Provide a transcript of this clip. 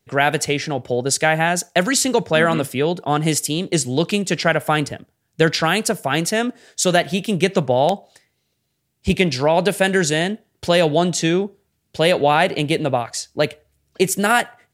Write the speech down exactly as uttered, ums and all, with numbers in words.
gravitational pull this guy has. Every single player mm-hmm. on the field on his team is looking to try to find him. They're trying to find him so that he can get the ball. He can draw defenders in, play a one two, play it wide, and get in the box. Like, it's not